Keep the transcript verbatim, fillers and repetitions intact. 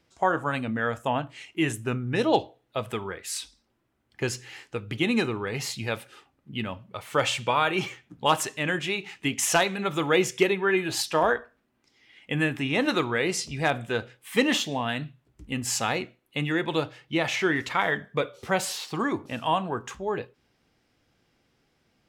part of running a marathon is the middle of the race. Because the beginning of the race, you have, you know, a fresh body, lots of energy, the excitement of the race getting ready to start. And then at the end of the race, you have the finish line in sight, and you're able to, yeah, sure, you're tired, but press through and onward toward it.